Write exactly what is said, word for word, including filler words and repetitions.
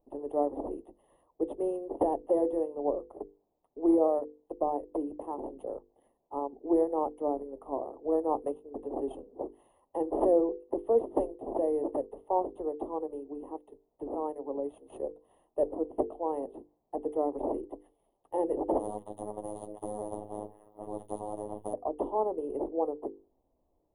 in the driver's seat, which means that they're doing the work. We are the, by, the passenger. Um, we're not driving the car. We're not making the decisions. And so the first thing to say is that to foster autonomy, we have to design a relationship that puts the client at the driver's seat. And it's autonomy is one of the